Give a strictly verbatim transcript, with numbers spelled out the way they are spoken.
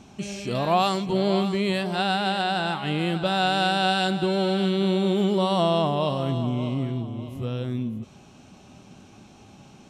يشرب بها عباد الله